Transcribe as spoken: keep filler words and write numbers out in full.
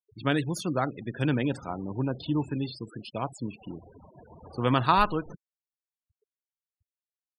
ich meine, ich muss schon sagen, wir können eine Menge tragen. hundert Kilo finde ich so für den Start ziemlich viel. So, wenn man hart drückt,